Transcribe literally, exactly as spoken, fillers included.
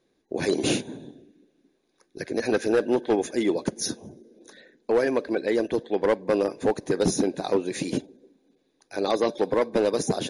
وهيمشي. لكن احنا في النهايه بنطلبه في اي وقت، او ايامك من الايام تطلب ربنا في وقت بس انت عاوزه فيه. انا عاوز اطلب ربنا بس عشان